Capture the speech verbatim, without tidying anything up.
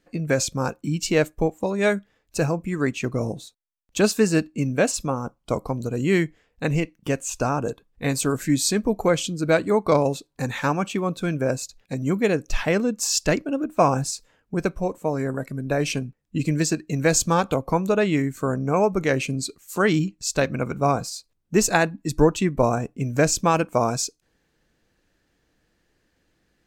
InvestSmart E T F portfolio to help you reach your goals. Just visit invest smart dot com dot a u and hit Get Started. Answer a few simple questions about your goals and how much you want to invest, and you'll get a tailored statement of advice with a portfolio recommendation. You can visit invest smart dot com dot a u for a no obligations free statement of advice. This ad is brought to you by InvestSmart Advice.